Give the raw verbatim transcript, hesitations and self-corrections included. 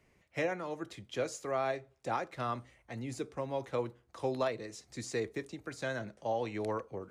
Head on over to just thrive dot com and use the promo code COLITUS to save fifteen percent on all your orders.